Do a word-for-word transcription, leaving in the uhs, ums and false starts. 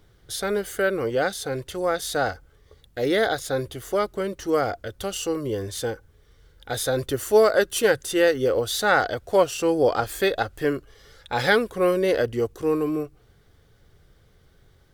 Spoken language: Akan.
sane frɛ no yɛ Asantewasa a ɛyɛ asantefoɔ akwantuo a ɛtɔ so mmiɛnsa. Asantefoɔ atuateɛ yɛ ɔsa a ɛkɔɔ so wɔ afe apem ahankron ne aduɔkron no mu.